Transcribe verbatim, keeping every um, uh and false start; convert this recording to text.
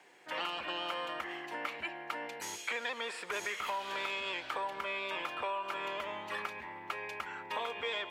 Baby, call me, call me, call me. Oh, baby.